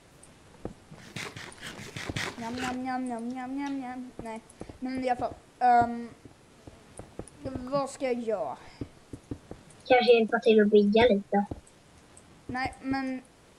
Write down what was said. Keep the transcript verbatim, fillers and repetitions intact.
Njam, njam, njam, njam, njam, njam, njam. Nej, men i alla fall. Um, vad ska jag göra? Kanske hjälpa till att bygga lite. Nej, men